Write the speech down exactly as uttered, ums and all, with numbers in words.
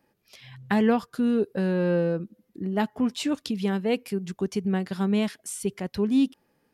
Alors que, heu, la culture qui vient avec, du côté de ma grand-mère, c'est catholique.